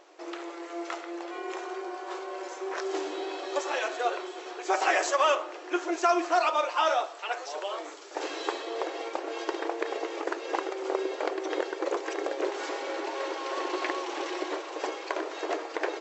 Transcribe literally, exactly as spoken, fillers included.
الفتحة يا رجال، الفتحة يا شباب، الفرنساوي صار على باب الحارة. حركوا الشباب.